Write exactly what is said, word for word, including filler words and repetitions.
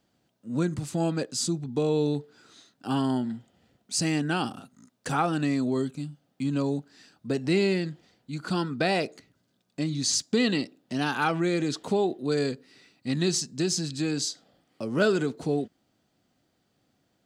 wouldn't perform at the Super Bowl, um, saying, nah, Colin ain't working, you know. But then you come back and you spin it. And I, I read this quote where, and this this is just a relative quote.